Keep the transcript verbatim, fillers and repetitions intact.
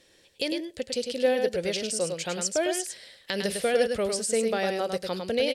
In particular, the provisions on transfers and the further processing by another company